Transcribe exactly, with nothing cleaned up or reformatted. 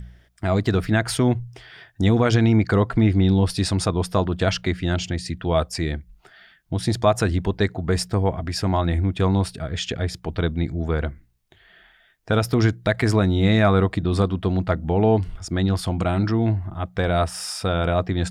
Ahojte do Finaxu. Neuváženými krokmi v minulosti som sa dostal do ťažkej finančnej situácie. Musím splácať hypotéku bez toho, aby som mal nehnuteľnosť a ešte aj spotrebný úver. Teraz to už je také zle nie, ale roky dozadu tomu tak bolo. Zmenil som branžu a teraz relatívne